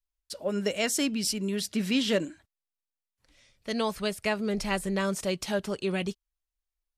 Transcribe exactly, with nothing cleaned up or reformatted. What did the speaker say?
on the S A B C News Division. The North West government has announced a total eradication